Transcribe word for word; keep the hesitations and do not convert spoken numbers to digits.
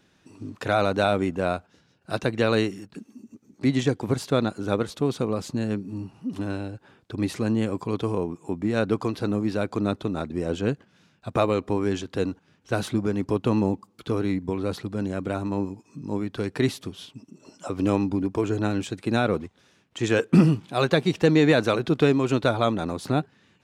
kráľa Dávida a tak ďalej. Vidíš, ako vrstva za vrstvou sa vlastne to myslenie okolo toho obíja. Dokonca Nový zákon na to nadviaže. A Pavel povie, že ten zasľúbený potomok, ktorý bol zasľúbený Abrahamovi, to je Kristus. A v ňom budú požehnané všetky národy. Čiže, ale takých tém je viac. Ale toto je možno tá hlavná nosná.